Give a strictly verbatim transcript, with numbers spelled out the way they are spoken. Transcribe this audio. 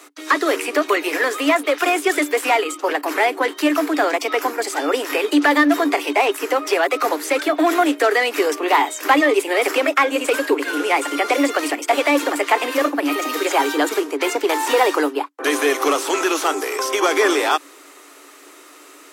A tu éxito volvieron los días de precios especiales. Por la compra de cualquier computadora H P con procesador Intel y pagando con tarjeta Éxito, llévate como obsequio un monitor de veintidós pulgadas. Válido del diecinueve de septiembre al dieciséis de octubre. Unidades aplican términos y condiciones. Tarjeta Éxito Mastercard emitida por compañía de Nacimiento S A vigilado Superintendencia Financiera de Colombia. Desde el corazón de los Andes, Ibagué le ha...